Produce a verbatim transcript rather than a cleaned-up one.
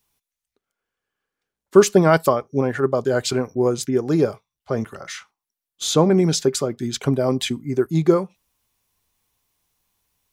First thing I thought when I heard about the accident was the Aaliyah plane crash. So many mistakes like these come down to either ego